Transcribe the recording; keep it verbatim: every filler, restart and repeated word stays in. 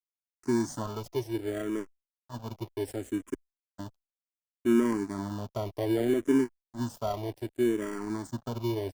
que son los que sí realmente, porque pues así que no, digamos, no tanto. Había uno que me gustaba mucho que era una supervivencia